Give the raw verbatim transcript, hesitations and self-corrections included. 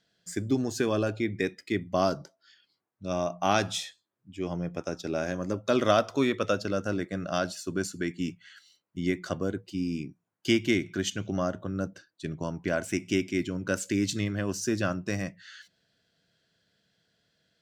सिद्धू मूसेवाला की डेथ के बाद आज जो हमें पता चला है, मतलब कल रात को ये पता चला था, लेकिन आज सुबह सुबह की ये खबर कि के के कृष्ण कुमार कुन्नत, जिनको हम प्यार से के के, जो उनका स्टेज नेम है, उससे जानते हैं,